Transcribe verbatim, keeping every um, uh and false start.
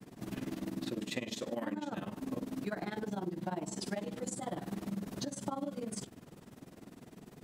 So we've changed to orange Hello. now. Oh. Your Amazon device is ready for setup. Just follow the instructions.